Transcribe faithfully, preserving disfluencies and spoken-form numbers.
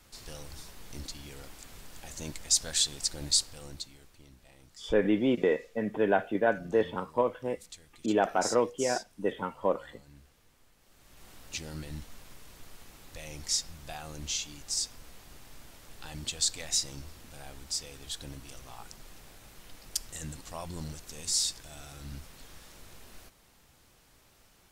spill into Europe. I think especially it's going to spill into European banks. Se divide entre la ciudad de San Jorge y la parroquia de San Jorge. German banks' balance sheets. I'm just guessing, but I would say there's going to be a lot. And the problem with this, um,